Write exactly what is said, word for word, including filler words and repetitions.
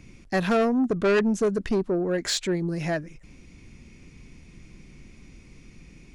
At home, the burdens of the people were extremely heavy.